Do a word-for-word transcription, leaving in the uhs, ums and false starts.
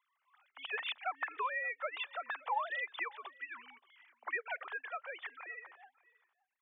이천십삼 년도에 건십삼 년도에 기업소득 비중이 무려 팔 퍼센트가 가까이 증가해